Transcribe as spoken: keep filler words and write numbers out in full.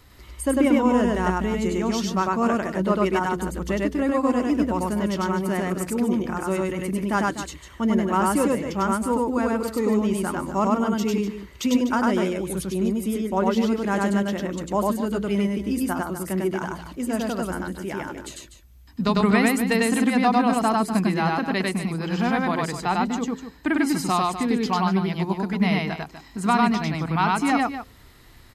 Srbija mora da pređe još dva koraka da dobije datum za početak pregovora i da postane članica Evropske unije, kazao je predsjednik Tadić. On je naglasio da je članstvo u Evropskoj uniji samo formalan čin, a da je u suštini cilj bolji život građana, čemu će posebno doprineti i status kandidata. Izveštava Sanda Cvijanović. Dobru vest da je Srbija dobila status kandidata predsjedniku države Borisu Tadiću prvi su saopštili članovi njegovog kabineta. Zvanična informacija